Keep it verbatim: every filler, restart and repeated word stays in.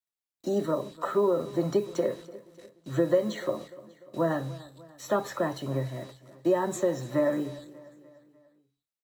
evil, cruel, vindictive, revengeful, well, stop scratching your head. The answer is very